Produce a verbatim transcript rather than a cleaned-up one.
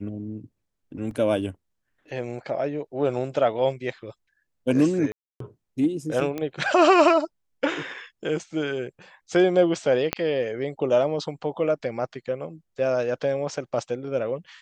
En un, en un caballo. En un caballo, o en un dragón, viejo. En un... Este, Sí, sí, en sí. un... Este, sí, me gustaría que vinculáramos un poco la temática, ¿no? Ya, ya tenemos el pastel de dragón.